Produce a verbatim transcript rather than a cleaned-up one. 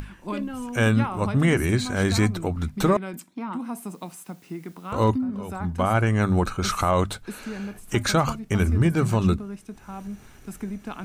Und, genau. En ja, wat meer is, hij zit op de troon. Ook openbaringen wordt geschouwd. Ik zag in het midden van de